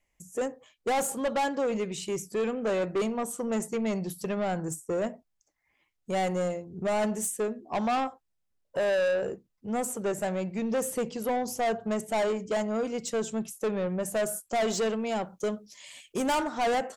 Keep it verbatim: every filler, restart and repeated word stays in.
Ya aslında ben de öyle bir şey istiyorum da ya benim asıl mesleğim endüstri mühendisi. Yani mühendisim ama e, nasıl desem ya günde sekiz on saat mesai yani öyle çalışmak istemiyorum. Mesela stajlarımı yaptım. İnan hayat